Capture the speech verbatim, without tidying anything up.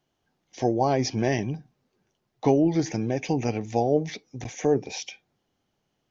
For wise men, gold is the metal that evolved the furthest.